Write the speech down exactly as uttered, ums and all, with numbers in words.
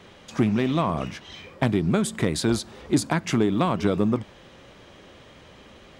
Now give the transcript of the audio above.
extremely large, and in most cases is actually larger than the